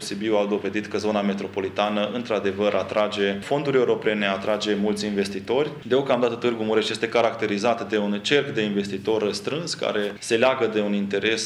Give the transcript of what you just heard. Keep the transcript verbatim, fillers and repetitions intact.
Sibiu a dovedit că zona metropolitană într-adevăr atrage fonduri europene, atrage mulți investitori. Deocamdată Târgu Mureș este caracterizat de un cerc de investitori strâns care se leagă de un interes